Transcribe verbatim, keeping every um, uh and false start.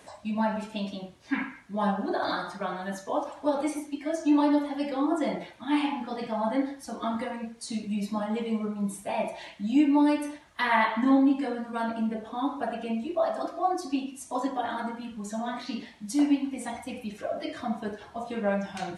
You might be thinking, hmm, why would I like to run on a spot? Well, this is because you might not have a garden. I haven't got a garden, so I'm going to use my living room instead. You might uh, normally go and run in the park, but again, you might not want to be spotted by other people, so I'm actually doing this activity from the comfort of your own home.